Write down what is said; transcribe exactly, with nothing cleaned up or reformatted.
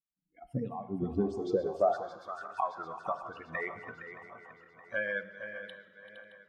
ja, veel ouder dan zestig, zeventig, ouder dan tachtig en negentig. Uh, uh,